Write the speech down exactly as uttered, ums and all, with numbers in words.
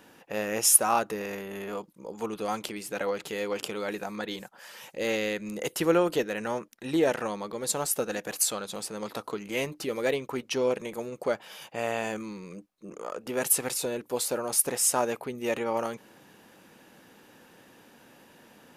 eh, estate, ho, ho voluto anche visitare qualche, qualche località marina. E, e ti volevo chiedere, no? Lì a Roma come sono state le persone? Sono state molto accoglienti o magari in quei giorni comunque ehm, diverse persone del posto erano stressate e quindi arrivavano anche...